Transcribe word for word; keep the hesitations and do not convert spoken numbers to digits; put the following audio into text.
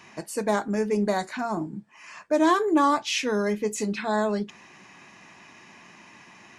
It's about moving back home, but I'm not sure if it's entirely